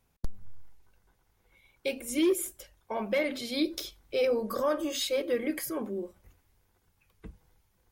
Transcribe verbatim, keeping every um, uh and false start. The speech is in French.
Existe en Belgique et au Grand-Duché de Luxembourg.